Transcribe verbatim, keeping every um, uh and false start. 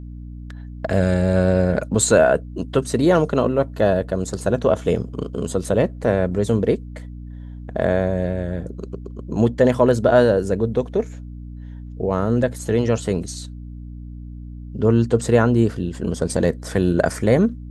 أه بص، التوب ثلاثة انا ممكن اقول لك آه، كمسلسلات وافلام. مسلسلات بريزون بريك، أه مود تاني خالص بقى ذا جود دكتور، وعندك سترينجر سينجز. دول التوب ثلاثة عندي في ال- في المسلسلات. في الافلام